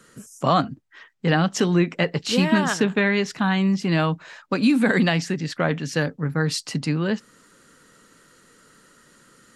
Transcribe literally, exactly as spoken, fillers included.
fun, you know, to look at achievements yeah. of various kinds, you know, what you very nicely described as a reverse to-do list.